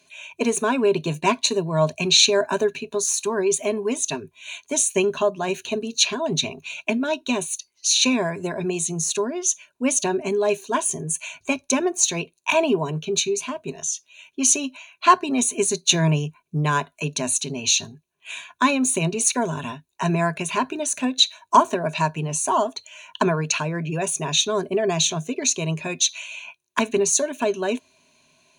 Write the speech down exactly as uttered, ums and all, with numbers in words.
It is my way to give back to the world and share other people's stories and wisdom. This thing called life can be challenging, and my guests share their amazing stories, wisdom, and life lessons that demonstrate anyone can choose happiness. You see, happiness is a journey, not a destination. I am Sandy Scarlatta, America's happiness coach, author of Happiness Solved. I'm a retired U S national and international figure skating coach. I've been a certified life